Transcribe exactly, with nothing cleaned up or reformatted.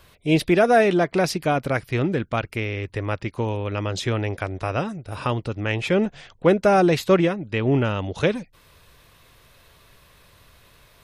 Inspirada en la clásica atracción del parque temático La Mansión Encantada, The Haunted Mansion, cuenta la historia de una mujer